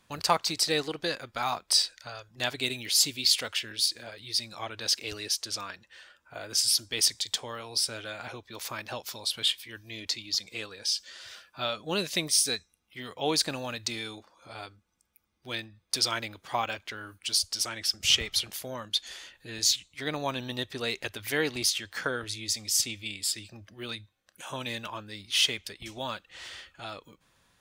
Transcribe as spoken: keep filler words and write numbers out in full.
I want to talk to you today a little bit about uh, navigating your C V structures uh, using Autodesk Alias Design. Uh, this is some basic tutorials that uh, I hope you'll find helpful, especially if you're new to using Alias. Uh, one of the things that you're always going to want to do uh, when designing a product or just designing some shapes and forms is you're going to want to manipulate at the very least your curves using C Vs so you can really hone in on the shape that you want. Uh,